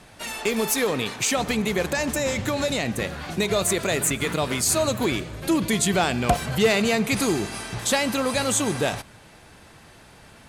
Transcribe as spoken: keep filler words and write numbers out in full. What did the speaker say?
Emozioni, shopping divertente e conveniente. Negozi e prezzi che trovi solo qui. Tutti ci vanno. Vieni anche tu. Centro Lugano Sud.